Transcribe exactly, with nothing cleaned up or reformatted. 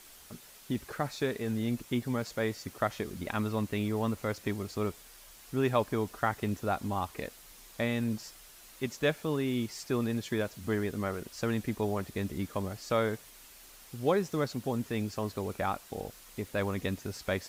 You'd crush it in the e-commerce space, you'd crush it with the Amazon thing. You're one of the first people to sort of really help people crack into that market. And it's definitely still an industry that's booming at the moment. So many people want to get into e-commerce. So what is the most important thing someone's got to look out for if they want to get into the space